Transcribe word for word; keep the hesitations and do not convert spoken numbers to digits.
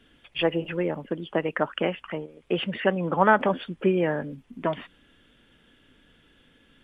J'avais joué en soliste avec orchestre et, et je me souviens d'une grande intensité euh, dans